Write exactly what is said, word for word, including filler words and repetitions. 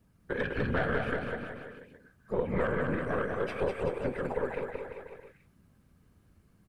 Go learn your intercourse.